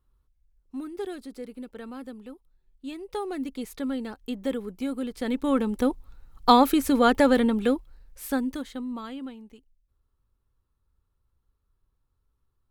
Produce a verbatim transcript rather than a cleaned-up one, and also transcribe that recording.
ముందు రోజు జరిగిన ప్రమాదంలో ఎంతో మందికి ఇష్టమైన ఇద్దరు ఉద్యోగులు చనిపోవడంతో ఆఫీసు వాతావరణంలో సంతోషం మాయమైంది.